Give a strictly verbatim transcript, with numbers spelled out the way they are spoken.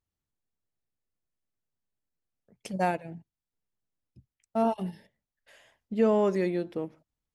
Claro. Ah, yo odio YouTube.